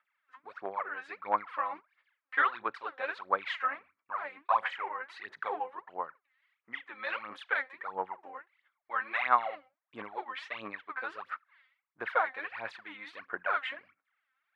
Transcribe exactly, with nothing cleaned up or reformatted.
with water? Is it going from purely what's looked at as a waste stream, right? Offshore, it's, it's go overboard. Meet the minimum spec to go overboard. Where now, you know, what we're seeing is because of the fact that it has to be used in production.